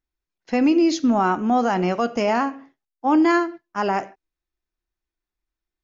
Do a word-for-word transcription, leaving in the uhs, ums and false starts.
Feminismoa modan egotea ona ala txarra?